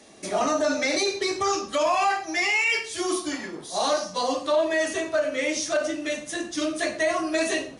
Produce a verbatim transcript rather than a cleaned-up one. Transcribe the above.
One of the many people God may choose to use. और बहुतों में से परमेश्वर जिनमें से चुन सकते हैं उनमें से